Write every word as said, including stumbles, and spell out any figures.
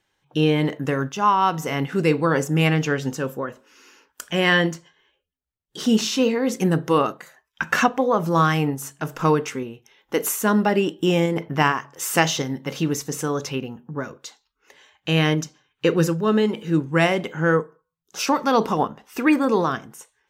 in their jobs and who they were as managers and so forth. And he shares in the book a couple of lines of poetry that somebody in that session that he was facilitating wrote. And it was a woman who read her short little poem, three little lines.